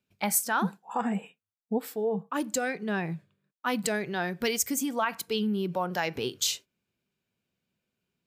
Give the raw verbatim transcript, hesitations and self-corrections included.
Esther. Why? What for? I don't know. I don't know, but it's because he liked being near Bondi Beach.